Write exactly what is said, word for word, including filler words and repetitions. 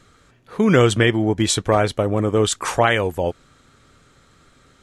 Who knows, maybe we'll be surprised by one of those cryo-vaults.